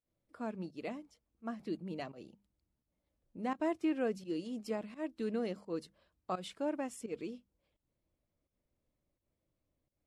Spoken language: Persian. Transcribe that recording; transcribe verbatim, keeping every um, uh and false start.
کار میگیرد محدود مینماییم. نبرد رادیویی در هر دو نوع خود آشکار و سری